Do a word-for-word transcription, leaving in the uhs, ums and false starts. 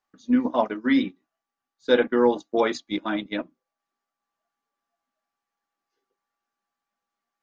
knew how to read," said a girl's voice behind him.